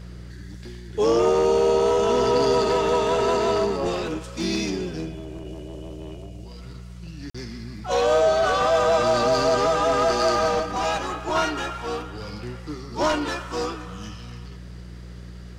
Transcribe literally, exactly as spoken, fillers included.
Wonderful, wonderful.